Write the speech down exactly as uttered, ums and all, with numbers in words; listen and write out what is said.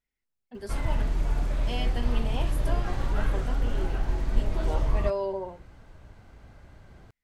Entonces, bueno, eh, terminé esto, me falta mi, mi tubo, pero